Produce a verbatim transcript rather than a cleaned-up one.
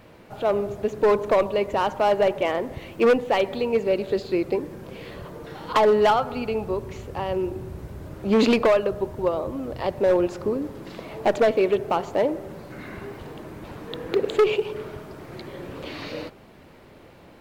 From the sports complex as far as I can. Even cycling is very frustrating. I love reading books. I'm usually called a bookworm at my old school. That's my favorite pastime.